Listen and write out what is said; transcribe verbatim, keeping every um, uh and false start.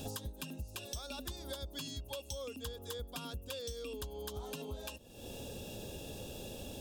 Malabi where people for the party, oh.